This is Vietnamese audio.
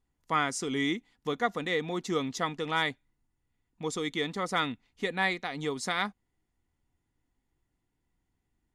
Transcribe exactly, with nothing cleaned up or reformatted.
và xử lý với các vấn đề môi trường trong tương lai. Một số ý kiến cho rằng hiện nay tại nhiều xã,